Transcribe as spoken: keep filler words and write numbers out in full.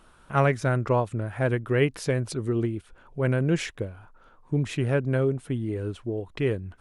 Alexandrovna had a great sense of relief when Annushka, whom she had known for years, walked in.